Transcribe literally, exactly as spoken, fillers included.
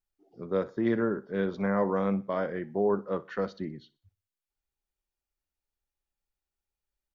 The theater is now run by a board of trustees.